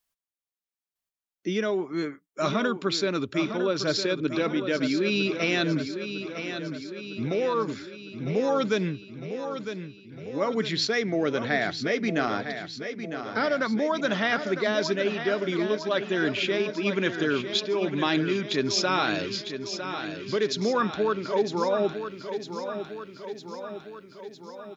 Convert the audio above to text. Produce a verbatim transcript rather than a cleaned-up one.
You know, a hundred percent of the people, as I said in the W W E, and and more, more than more than. What would you say? More than half? Maybe not. Maybe not. I don't know. More than half of the guys in A E W look like they're in shape, even if they're still minute in size. But it's more important overall.